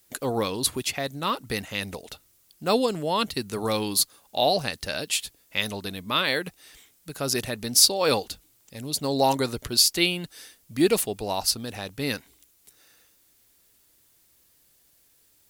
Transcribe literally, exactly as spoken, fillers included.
a rose which had not been handled. No one wanted the rose all had touched, handled and admired, because it had been soiled and was no longer the pristine, beautiful blossom it had been.